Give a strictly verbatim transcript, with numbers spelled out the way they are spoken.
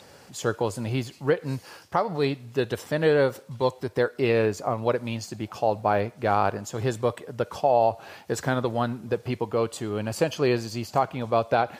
circles, and he's written probably the definitive book that there is on what it means to be called by God. And so his book, The Call, is kind of the one that people go to. And essentially, as he's talking about that,